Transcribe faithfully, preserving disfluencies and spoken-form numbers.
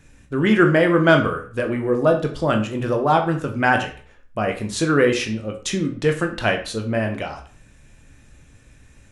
The reader may remember that we were led to plunge into the labyrinth of magic by a consideration of two different types of man-god.